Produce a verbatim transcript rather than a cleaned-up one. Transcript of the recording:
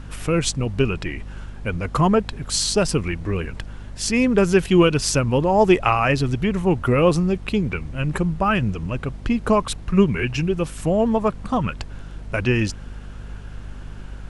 first nobility, and the comet excessively brilliant. Seemed as if you had assembled all the eyes of the beautiful girls in the kingdom, and combined them like a peacock's plumage into the form of a comet. That is,